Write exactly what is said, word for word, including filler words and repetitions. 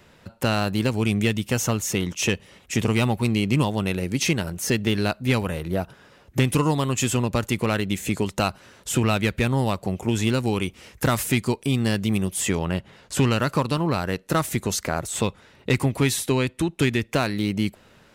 di lavori in via di Casalselce. Ci troviamo quindi di nuovo nelle vicinanze della via Aurelia. Dentro Roma non ci sono particolari difficoltà. Sulla via Pianova, conclusi i lavori, traffico in diminuzione. Sul raccordo anulare, traffico scarso. E con questo è tutto. I dettagli di